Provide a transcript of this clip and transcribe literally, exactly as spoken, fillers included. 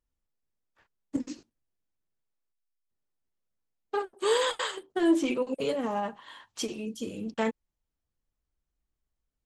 Chị cũng nghĩ là chị chị cá